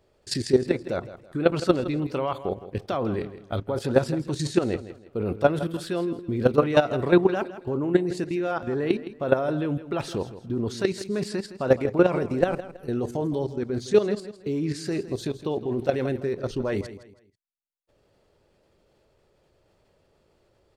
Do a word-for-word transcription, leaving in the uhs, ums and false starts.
Si se detecta que una persona tiene un trabajo estable al cual se le hacen imposiciones, pero está en una situación migratoria regular, con una iniciativa de ley para darle un plazo de unos seis meses para que pueda retirar los fondos de pensiones e irse, ¿no es cierto?, voluntariamente a su país.